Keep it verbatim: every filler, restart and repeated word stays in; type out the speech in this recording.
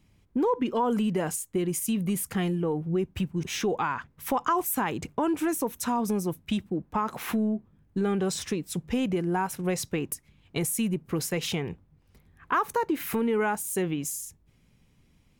No be all leaders dey receive this kind love wey people show her. For outside, hundreds of thousands of people pack full London street to pay their last respect and see the procession. After the funeral service,